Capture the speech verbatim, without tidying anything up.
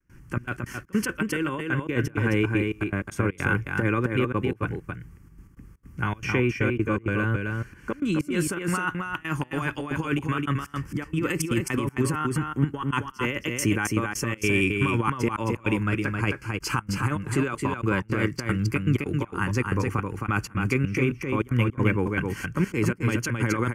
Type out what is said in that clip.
得得得，咁執緊仔攞緊嘅就係誒 sorry 啊，就係攞緊呢一個部分。嗱，我 share share 過佢啦。咁而事實上啦，何謂外概念啊？又要 x 大過負三，或者 x 大過四，咁啊或者外概念咪就係係曾喺少有講嘅，就係曾經有個顏色嘅部分，嘛曾經 shape 過陰影嘅部分。咁其實咪即係攞緊